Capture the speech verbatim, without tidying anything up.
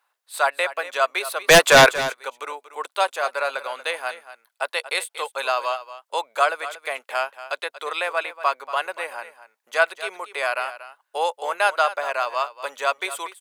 ਸਾਡੇ ਪੰਜਾਬੀ ਸੱਭਿਆਚਾਰ ਵਿੱਚ ਗੱਭਰੂ ਕੁੜਤਾ ਚਾਦਰਾ ਲਗਾਉਂਦੇ ਹਨ ਅਤੇ ਇਸ ਤੋਂ ਇਲਾਵਾ ਉਹ ਗਲ ਵਿੱਚ ਕੈਂਠਾ ਅਤੇ ਤੁਰਲੇ ਵਾਲੀ ਪੱਗ ਬੰਨ੍ਹਦੇ ਹਨ, ਜਦ ਕਿ ਮੁਟਿਆਰਾਂ ਉਹ ਉਹਨਾਂ ਦਾ ਪਹਿਰਾਵਾ ਪੰਜਾਬੀ ਸੂਟ